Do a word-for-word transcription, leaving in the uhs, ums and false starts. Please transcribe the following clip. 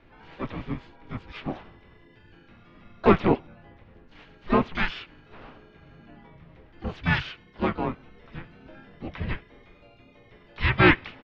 Alter! Lass mich! Lass mich! Bleib mal! Okay. Geh weg!